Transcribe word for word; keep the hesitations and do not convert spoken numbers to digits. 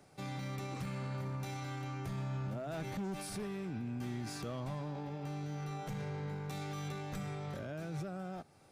I could sing these songs as I